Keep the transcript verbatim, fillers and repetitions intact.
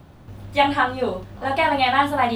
ยังทำอยู่แล้วแกเป็นไงบ้างสบายดี